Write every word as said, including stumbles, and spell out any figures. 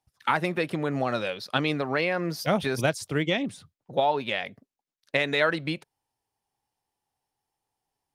I think they can win one of those. I mean, the Rams oh, just well, that's three games. Lollygag. And they already beat